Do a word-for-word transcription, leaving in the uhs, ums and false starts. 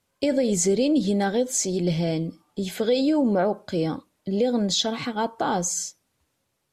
Iḍ yezrin gneɣ iḍes yelhan, yeffeɣ-iyi umɛuqqi, lliɣ necraḥeɣ aṭas.